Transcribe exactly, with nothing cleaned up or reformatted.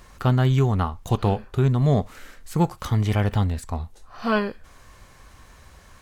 かないようなことというのもすごく感じられたんですか？はい。